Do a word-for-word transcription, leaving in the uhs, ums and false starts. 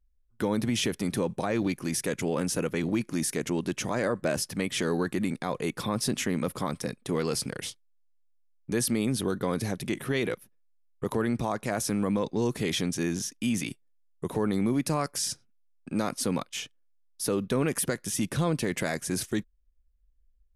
going to be shifting to a bi-weekly schedule instead of a weekly schedule to try our best to make sure we're getting out a constant stream of content to our listeners. This means we're going to have to get creative. Recording podcasts in remote locations is easy. Recording movie talks, not so much. So don't expect to see commentary tracks as frequently.